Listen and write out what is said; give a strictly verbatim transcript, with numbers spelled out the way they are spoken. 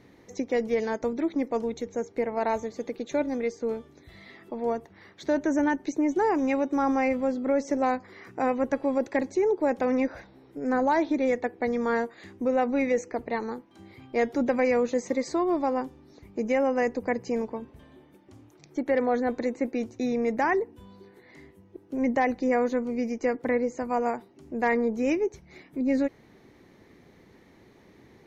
Отдельно, а то вдруг не получится с первого раза, все-таки черным рисую. Вот. Что это за надпись, не знаю. Мне вот мама его сбросила, э, вот такую вот картинку. Это у них на лагере, я так понимаю, была вывеска прямо. И оттуда я уже срисовывала и делала эту картинку. Теперь можно прицепить и медаль. Медальки я уже, вы видите, прорисовала Дани девять внизу.